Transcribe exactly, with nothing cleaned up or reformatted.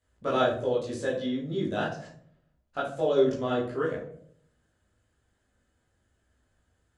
But I thought you said you knew that, had followed my career.